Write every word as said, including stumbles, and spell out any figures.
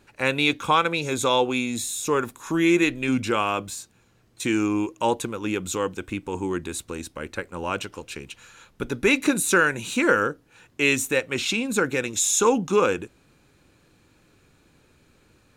And the economy has always sort of created new jobs to ultimately absorb the people who were displaced by technological change. But the big concern here is that machines are getting so good